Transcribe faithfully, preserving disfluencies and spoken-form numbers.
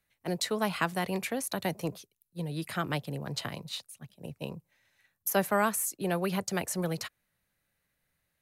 And until they have that interest, I don't think, you know, you can't make anyone change. It's like anything. So for us, you know, we had to make some really tough